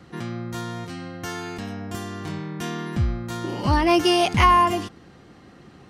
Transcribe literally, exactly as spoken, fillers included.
Wanna get out of